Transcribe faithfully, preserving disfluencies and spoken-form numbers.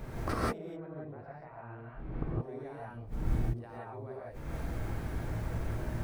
นี่มันเป็นราชการนะหรือยางยาวด้วย